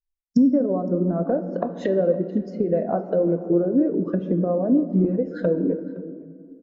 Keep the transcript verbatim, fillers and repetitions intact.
ნიდერლანდურ ნაგაზს აქვს შედარებით მცირე აწეული ყურები, უხეში ბალანი, ძლიერი სხეული.